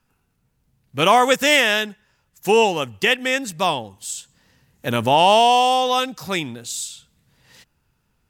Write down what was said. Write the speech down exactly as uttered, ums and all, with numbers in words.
but are within full of dead men's bones and of all uncleanness.